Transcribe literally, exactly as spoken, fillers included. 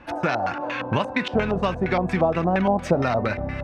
Was gibt Schöneres, als die ganze Welt an einem Ort zu erleben?